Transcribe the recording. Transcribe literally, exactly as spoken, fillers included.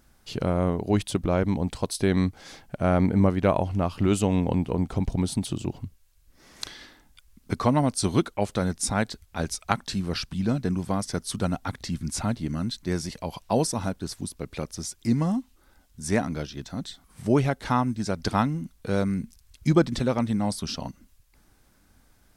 äh, ruhig zu bleiben und trotzdem ähm, immer wieder auch nach Lösungen und, und Kompromissen zu suchen. Wir kommen nochmal zurück auf deine Zeit als aktiver Spieler, denn du warst ja zu deiner aktiven Zeit jemand, der sich auch außerhalb des Fußballplatzes immer sehr engagiert hat. Woher kam dieser Drang, ähm, über den Tellerrand hinauszuschauen?